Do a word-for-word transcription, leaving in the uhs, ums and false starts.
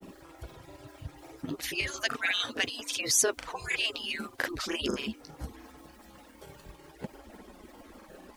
Feel the ground beneath you supporting you completely.